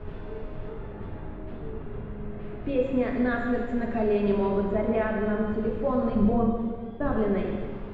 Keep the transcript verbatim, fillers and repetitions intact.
Песня «Насмерть на колени» могут заряд нам телефонный бомб вставленный.